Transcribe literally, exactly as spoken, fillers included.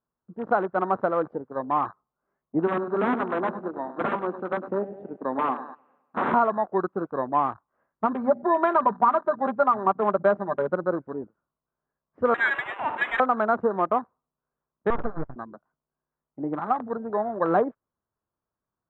புத்திசாலித்தனமா செலவழிச்சிருக்கிறோமா? இது வந்துலாம் நம்ம என்ன செஞ்சிருக்கோம்? விடாமுயற்சியுடன் சேமிச்சிருக்கிறோமா? சகாலமா கொடுத்துருக்கிறோமா? நம்ம எப்பவுமே நம்ம பணத்தை குறித்து நாங்க மற்றவங்கள்ட்ட பேச மாட்டோம். எத்தனை பேருக்கு புரியுது? சில நம்ம என்ன செய்ய மாட்டோம், பேச நம்ம இன்னைக்கு நல்லா புரிஞ்சுக்கோங்க. உங்க லைஃப்